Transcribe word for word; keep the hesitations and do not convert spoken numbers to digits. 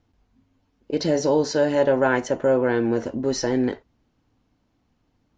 It has also had a writer program with Busan.